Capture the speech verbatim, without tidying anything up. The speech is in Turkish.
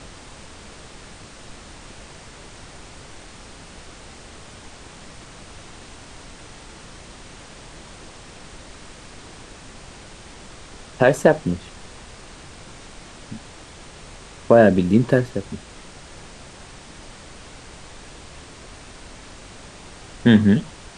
Ters yapmış. Bayağı bildiğin ters yapmış. Hı hı.